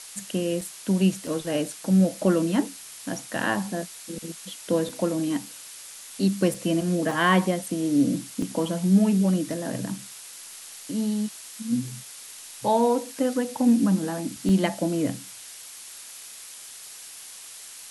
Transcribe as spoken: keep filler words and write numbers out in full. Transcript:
que es turista, o sea, es como colonial, las casas, y pues, todo es colonial. Y pues tiene murallas y, y cosas muy bonitas, la verdad. Y o te recom bueno, la y la comida.